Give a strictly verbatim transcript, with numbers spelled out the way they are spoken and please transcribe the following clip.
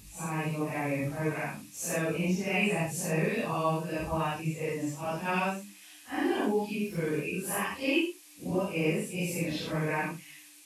side Bulgarian program. So in today's episode of the Pilates Business Podcast, I'm going to walk you through exactly what is a signature program,